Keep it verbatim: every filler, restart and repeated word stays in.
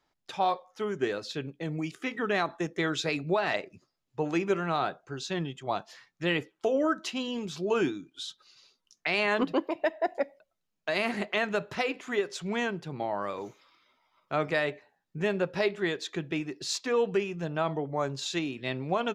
talked through this, and, and we figured out that there's a way, believe it or not, percentage-wise, that if four teams lose and, and and the Patriots win tomorrow, okay, then the Patriots could be still be the number one seed. And one of